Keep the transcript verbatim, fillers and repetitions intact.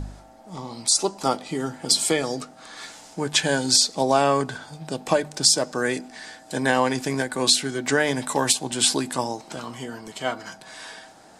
um, slip nut here has failed, which has allowed the pipe to separate, and now anything that goes through the drain, of course, will just leak all down here in the cabinet.